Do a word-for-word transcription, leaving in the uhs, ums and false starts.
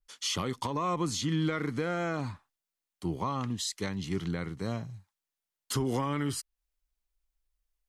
Шайқалабыз жилләрдә, туган үскән җирләрдә, туган үскән